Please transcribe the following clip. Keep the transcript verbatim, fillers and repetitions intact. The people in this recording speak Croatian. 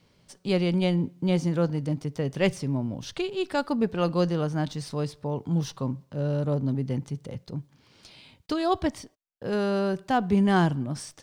jer je njen, njezin rodni identitet recimo muški i kako bi prilagodila znači svoj spol muškom e, rodnom identitetu. Tu je opet e, ta binarnost